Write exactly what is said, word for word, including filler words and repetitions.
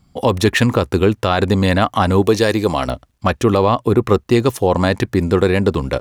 Objection കത്തുകൾ താരതമ്യേന അനൗപചാരികമാണ്, മറ്റുള്ളവ ഒരു പ്രത്യേക ഫോർമാറ്റ് പിന്തുടരേണ്ടതുണ്ട്.